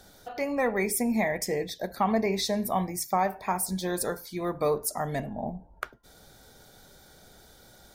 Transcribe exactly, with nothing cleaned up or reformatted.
Reflecting their racing heritage, accommodations on these five passengers or fewer boats are minimal.